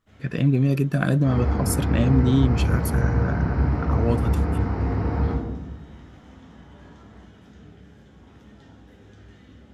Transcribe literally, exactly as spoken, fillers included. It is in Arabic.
كانت ايام جميله جدا، على قد ما بتحسر ان الايام دي مش عارفه اعوضها تاني.